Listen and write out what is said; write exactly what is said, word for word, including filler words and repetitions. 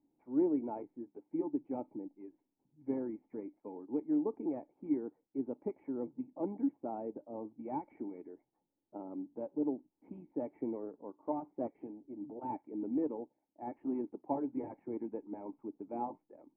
really nice is the field adjustment is very straightforward. What you're looking at here is a picture of the underside of the actuator. Um, that little T section or, or cross section in black in the middle actually is the part of the actuator that mounts with the valve stem.